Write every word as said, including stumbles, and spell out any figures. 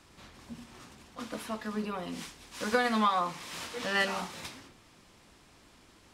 What the fuck are we doing? We're going to the mall. And then